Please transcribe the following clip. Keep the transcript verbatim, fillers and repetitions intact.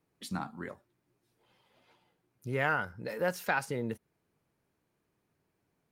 it's not real. Yeah, that's fascinating to